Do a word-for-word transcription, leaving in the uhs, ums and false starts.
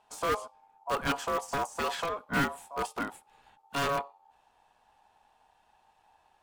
is the actual sensation of the stuff. And